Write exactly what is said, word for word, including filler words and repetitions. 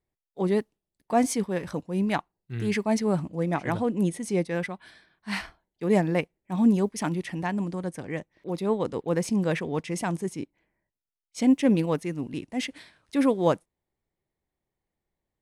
我觉得关系会很微妙。嗯、第一是关系会很微妙，然后你自己也觉得说，哎呀有点累，然后你又不想去承担那么多的责任。我觉得我的我的性格是我只想自己先证明我自己努力，但是就是我